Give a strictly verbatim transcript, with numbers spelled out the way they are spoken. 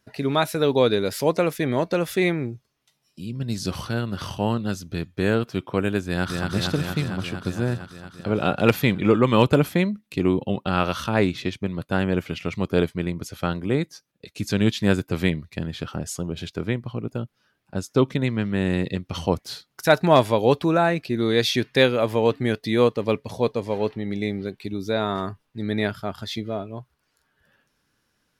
כאילו מה הסדר גודל? עשרות אלפים, מאות אלפים? אם אני זוכר נכון, אז בברט וכל אלה זה היה חמשת אלפים, משהו כזה, אבל אלפים, לא מאות אלפים, כאילו הערכה היא שיש בין מאתיים אלף ל-שלוש מאות אלף מילים בשפה האנגלית, קיצוניות שנייה זה תווים, כן, יש לך עשרים ושש תווים פחות או יותר, אז טוקנים הם, הם פחות. קצת כמו עברות אולי, כאילו יש יותר עברות מאותיות, אבל פחות עברות ממילים, זה, כאילו זה, אני מניח, החשיבה, לא?